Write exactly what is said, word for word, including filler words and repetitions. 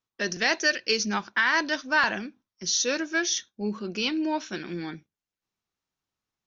It wetter is noch aardich waarm en surfers hoege gjin muoffen oan.